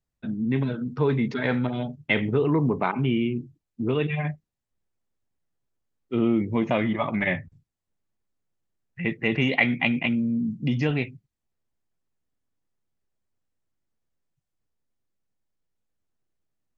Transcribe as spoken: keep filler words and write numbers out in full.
Ừ, nhưng mà thôi thì cho em ờ, em gỡ luôn một ván đi, gỡ nhá. Ừ, ngôi sao hy vọng này. Thế thế thì anh anh anh đi trước đi.